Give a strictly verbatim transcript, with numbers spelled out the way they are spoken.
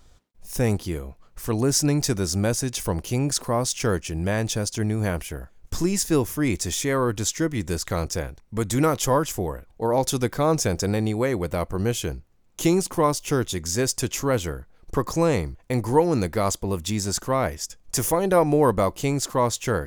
Thank you for listening to this message from King's Cross Church in Manchester, New Hampshire. Please feel free to share or distribute this content, but do not charge for it or alter the content in any way without permission. King's Cross Church exists to treasure, proclaim, and grow in the gospel of Jesus Christ. To find out more about King's Cross Church,